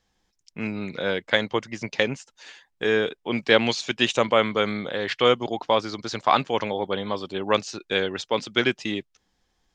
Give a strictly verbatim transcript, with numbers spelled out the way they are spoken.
'n äh, keinen Portugiesen kennst, äh, und der muss für dich dann beim beim, äh, Steuerbüro quasi so 'n bisschen Verantwortung auch übernehmen, also der Runs äh, Responsibility